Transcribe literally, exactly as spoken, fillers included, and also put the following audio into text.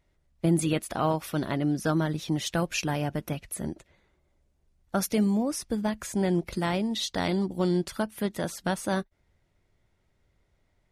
wenn sie jetzt auch von einem sommerlichen Staubschleier bedeckt sind. Aus dem moosbewachsenen kleinen Steinbrunnen tröpfelt das Wasser